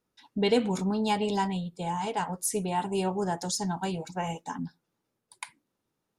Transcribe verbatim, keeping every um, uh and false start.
Bere burmuinari lan egitea eragotzi behar diogu datozen hogei urteetan.